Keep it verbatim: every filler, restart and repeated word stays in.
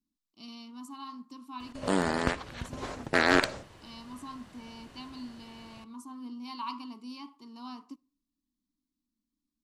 آه، مثلا ترفع رجل، مثلا آه، مثلا ت- تعمل آه، مثلا اللي هي العجلة ديت اللي هو